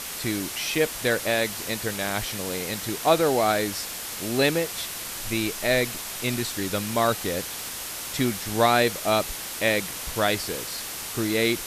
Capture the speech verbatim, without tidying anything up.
to ship their eggs internationally and to otherwise limit the egg industry, the market, to drive up egg prices, create